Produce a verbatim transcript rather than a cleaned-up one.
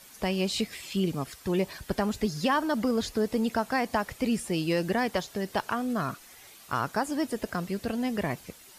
настоящих фильмов, то ли потому что явно было, что это не какая-то актриса ее играет, а что это она. А оказывается, это компьютерный график.